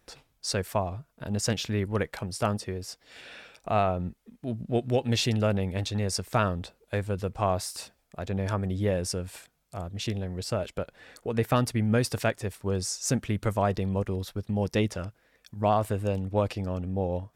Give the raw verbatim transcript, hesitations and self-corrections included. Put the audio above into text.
so far. And essentially what it comes down to is um, w- what machine learning engineers have found over the past, I don't know how many years of uh, machine learning research, but what they found to be most effective was simply providing models with more data rather than working on a more